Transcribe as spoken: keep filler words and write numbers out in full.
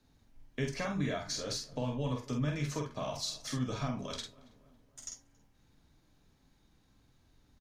It can be accessed by one of the many footpaths through the hamlet.